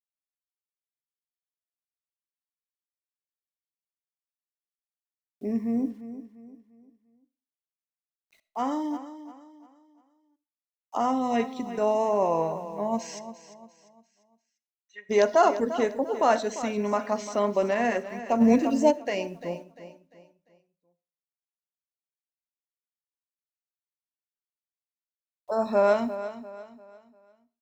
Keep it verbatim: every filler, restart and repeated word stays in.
Uhum. Ah, ai, que dó. Nossa, devia estar, porque como bate assim numa caçamba, né? Tem que estar muito desatento. Aham.